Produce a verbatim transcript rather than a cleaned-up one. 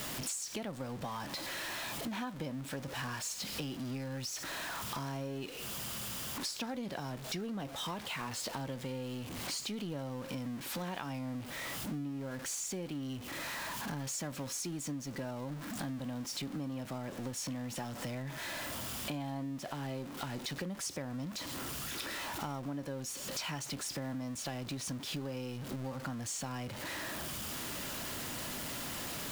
get a robot, and have been for the past eight years. I started uh, doing my podcast out of a studio in Flatiron, New York City, uh, several seasons ago, unbeknownst to many of our listeners out there. And I, I took an experiment, uh, one of those test experiments. I do some Q A work on the side.